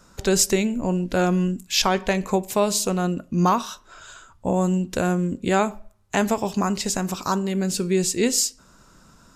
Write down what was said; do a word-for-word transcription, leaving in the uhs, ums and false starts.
das Ding und ähm, schalt deinen Kopf aus, sondern mach und ähm, ja, einfach auch manches einfach annehmen, so wie es ist.